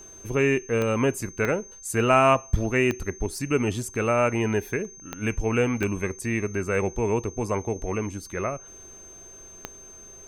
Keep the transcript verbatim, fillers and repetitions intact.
Vrai euh, mettre sur terrain, cela pourrait être possible, mais jusque-là, rien n'est fait. Les problèmes de l'ouverture des aéroports et autres posent encore problème jusque-là.